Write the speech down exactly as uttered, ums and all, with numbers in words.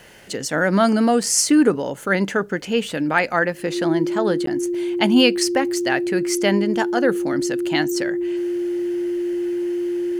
are among the most suitable for interpretation by artificial intelligence, and he expects that to extend into other forms of cancer.